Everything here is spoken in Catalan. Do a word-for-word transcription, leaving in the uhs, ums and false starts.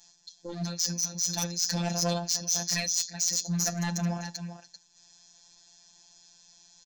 Un dels seus auditoris que va revelar els seus secrets gràcies a un damnat a mort.